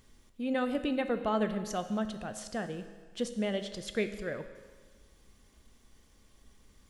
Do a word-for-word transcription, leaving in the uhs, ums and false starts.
You know, Hippie never bothered himself much about study, just managed to scrape through.